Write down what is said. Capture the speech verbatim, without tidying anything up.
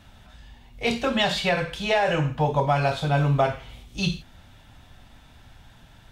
Esto me hace arquear un poco más la zona lumbar y